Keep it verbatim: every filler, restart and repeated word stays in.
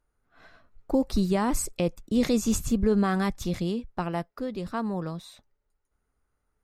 Coquillas est irrésistiblement attiré par la queue des rats molosses.